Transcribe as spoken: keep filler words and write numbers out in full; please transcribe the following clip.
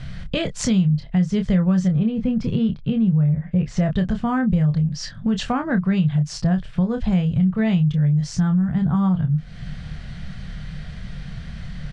It seemed as if there wasn't anything to eat anywhere except at the farm buildings, which Farmer Green had stuffed full of hay and grain during the summer and autumn.